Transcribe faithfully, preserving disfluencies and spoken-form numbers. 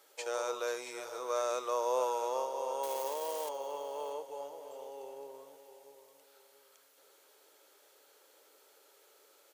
عليه ولا